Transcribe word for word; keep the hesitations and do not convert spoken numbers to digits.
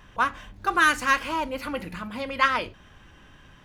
ว่าก็มาช้าแค่นี้ทำไมถึงทำให้ไม่ได้